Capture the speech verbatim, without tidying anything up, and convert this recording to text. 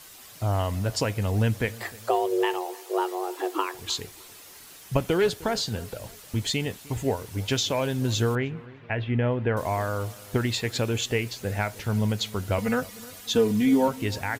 Um, that's like an Olympic gold medal level of hypocrisy. But there is precedent, though. We've seen it before. We just saw it in Missouri. As you know, there are thirty-six other states that have term limits for governor. So New York is actually